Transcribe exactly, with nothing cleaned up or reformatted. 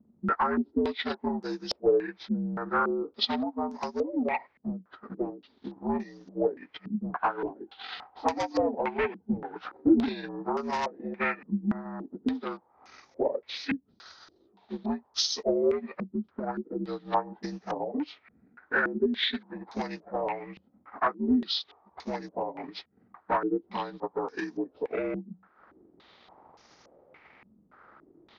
I'm still checking baby's weight, and uh, some of them are really not about three weight I like. Some of them are really close. I mean, they're not even, uh, I think they're, what, six weeks old at this point, and they're nineteen pounds, and they should be twenty pounds, at least twenty pounds, by the time that they're eight weeks old.